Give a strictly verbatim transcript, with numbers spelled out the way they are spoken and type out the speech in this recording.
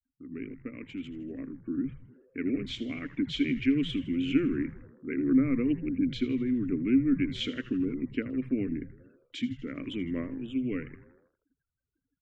The mail pouches were waterproof, and once locked at Saint Joseph, Missouri, they were not opened until they were delivered in Sacramento, California, two thousand miles away.